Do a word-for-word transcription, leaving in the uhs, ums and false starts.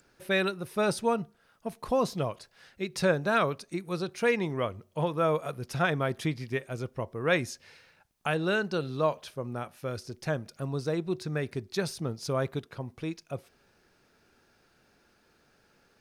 Fail at the first one? Of course not. It turned out it was a training run, although at the time I treated it as a proper race. I learned a lot from that first attempt and was able to make adjustments so I could complete a